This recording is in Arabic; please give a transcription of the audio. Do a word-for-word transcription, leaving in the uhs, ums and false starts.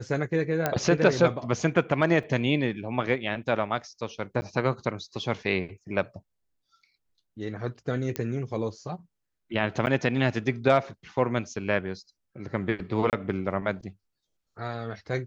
بس انا كده كده بس انت كده هيبقى ست... بقى. بس انت الثمانيه التانيين اللي هم غير، يعني انت لو معاك ستاشر انت هتحتاج اكتر من ستاشر في ايه في اللاب ده؟ يعني احط تمانية تانيين وخلاص صح؟ يعني الثمانيه التانيين هتديك ضعف البرفورمانس اللاب يا اسطى اللي كان بيديهولك بالرامات دي. انا محتاج